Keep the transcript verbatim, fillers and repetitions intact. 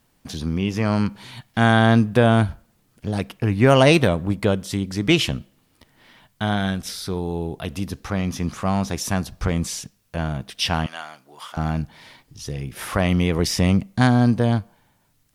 to the museum, and uh, like a year later, we got the exhibition. And so I did the prints in France. I sent the prints uh, to China, Wuhan. They frame everything, and uh,